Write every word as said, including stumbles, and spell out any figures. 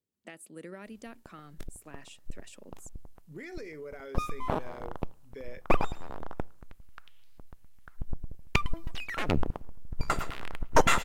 That's literati.com slash thresholds. Really what I was thinking of that...